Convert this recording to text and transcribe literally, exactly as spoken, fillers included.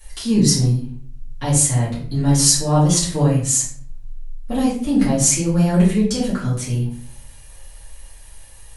"Excuse me," I said in my suavest voice, "but I think I see a way out of your difficulty."